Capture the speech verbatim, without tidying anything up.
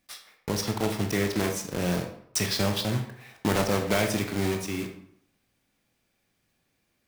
wordt geconfronteerd met uh, zichzelf zijn, maar dat ook buiten de community